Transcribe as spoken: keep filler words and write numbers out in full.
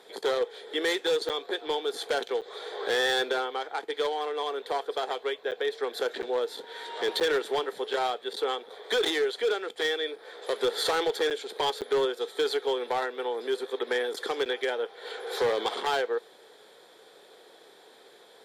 So you made those um, pit moments special, and um, I, I could go on and on and talk about how great that bass drum section was. And tenors, wonderful job. Just um, good ears, good understanding of the simultaneous responsibilities of physical, environmental, and musical demands coming together for a high